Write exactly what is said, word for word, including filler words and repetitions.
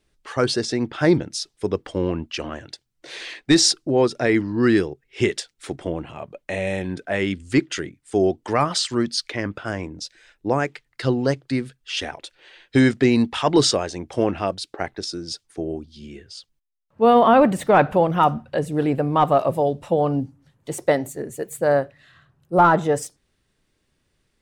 processing payments for the porn giant. This was a real hit for Pornhub and a victory for grassroots campaigns like Collective Shout, who've been publicising Pornhub's practices for years. Well, I would describe Pornhub as really the mother of all porn dispensers. It's the largest